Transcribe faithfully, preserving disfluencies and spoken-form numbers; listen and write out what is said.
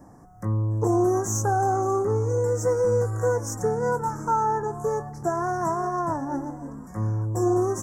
Ooh, so easy, could steal my heart if you tried.